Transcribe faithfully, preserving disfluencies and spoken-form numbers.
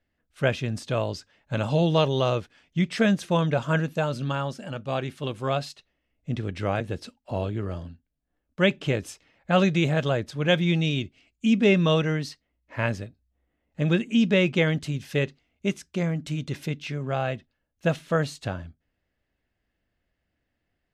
fresh installs, and a whole lot of love, you transformed one hundred thousand miles and a body full of rust into a drive that's all your own. Brake kits, L E D headlights, whatever you need, eBay Motors has it. And with eBay Guaranteed Fit, it's guaranteed to fit your ride the first time.